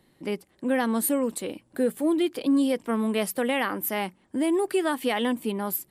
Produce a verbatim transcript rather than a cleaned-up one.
Nga Mosoruçi, ky fundit njihet për mungesë tolerance dhe nuk i dha fjalën Finos